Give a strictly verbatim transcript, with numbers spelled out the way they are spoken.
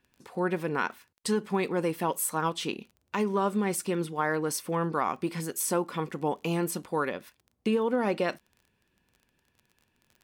supportive enough to the point where they felt slouchy. I love my Skims wireless form bra because it's so comfortable and supportive. The older I get,